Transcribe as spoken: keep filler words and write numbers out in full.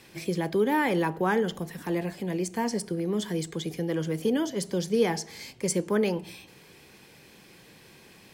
Legislatura en la cual los concejales regionalistas estuvimos a disposición de los vecinos. Estos días que se ponen